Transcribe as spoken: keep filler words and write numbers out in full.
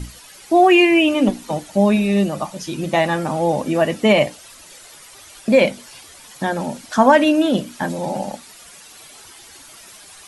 こういう犬のこういうのが欲しいみたいなのを言われて、で、あの、代わりに、あの、